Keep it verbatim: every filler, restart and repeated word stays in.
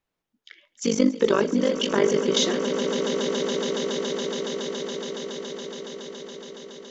Sie sind bedeutende Speisefischer.